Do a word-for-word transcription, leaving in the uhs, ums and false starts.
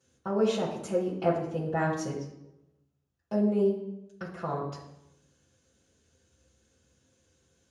I wish I could tell you everything about it. Only I can't.